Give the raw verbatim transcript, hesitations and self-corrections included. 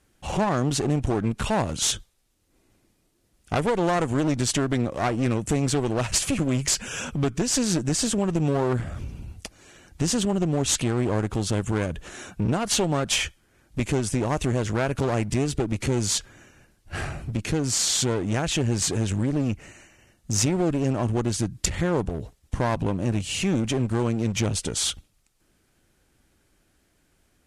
harms an important cause. I've read a lot of really disturbing, uh, you know, things over the last few weeks, but this is this is one of the more this is one of the more scary articles I've read. Not so much because the author has radical ideas, but because because uh, Yasha has has really zeroed in on what is a terrible problem and a huge and growing injustice.